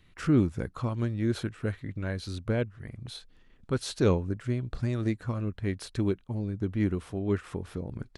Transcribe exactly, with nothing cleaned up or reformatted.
True that common usage recognizes bad dreams, but still the dream plainly connotates to it only the beautiful wish fulfillment.